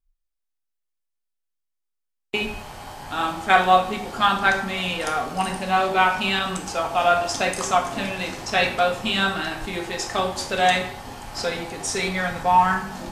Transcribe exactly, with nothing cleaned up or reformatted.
Um, I've had a lot of people contact me uh, wanting to know about him, so I thought I'd just take this opportunity to take both him and a few of his colts today so you can see here in the barn.